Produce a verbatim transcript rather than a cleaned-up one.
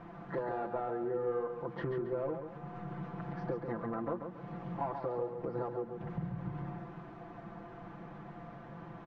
uh, about a year or two ago. Still can't remember. Also, with the help of